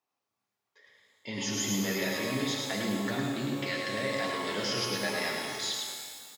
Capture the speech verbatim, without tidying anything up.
En sus inmediaciones hay un camping que atrae a numerosos veraneantes.